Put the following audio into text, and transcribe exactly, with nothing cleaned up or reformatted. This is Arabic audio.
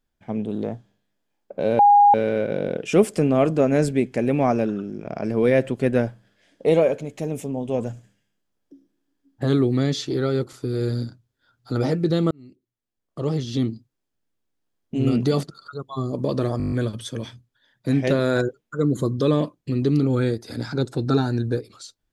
الحمد لله. أه شفت النهاردة ناس بيتكلموا على ال... على الهوايات وكده. ايه رأيك نتكلم في الموضوع ده؟ حلو، ماشي. ايه رأيك في انا بحب دايما اروح الجيم. ما- امم دي افضل حاجة ب- بقدر اعملها بصراحة. انت حلو. حاجة مفضلة من ضمن الهوايات، يعني حاجة تفضلها عن الباقي مثلا؟